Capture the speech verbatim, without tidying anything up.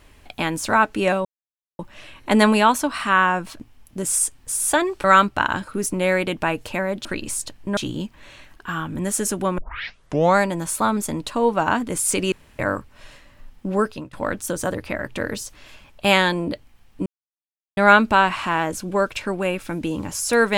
and Serapio. And then we also have this Sun Parampa, who's narrated by Carriage Priest. Um, and this is a woman born in the slums in Tova, this city they're working towards, those other characters. And Narampa has worked her way from being a servant